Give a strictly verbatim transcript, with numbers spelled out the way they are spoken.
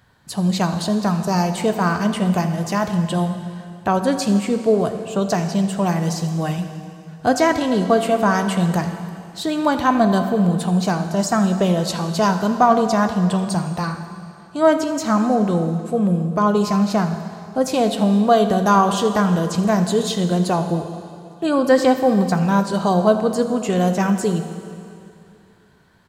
从小生长在缺乏安全感的家庭中，导致情绪不稳所展现出来的行为。而家庭里会缺乏安全感，是因为他们的父母从小在上一辈的吵架跟暴力家庭中长大，因为经常目睹父母暴力相向，而且从未得到适当的情感支持跟照顾。例如这些父母长大之后会不知不觉地将自己